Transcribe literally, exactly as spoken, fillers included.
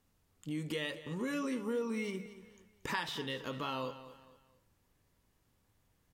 You get really, really passionate about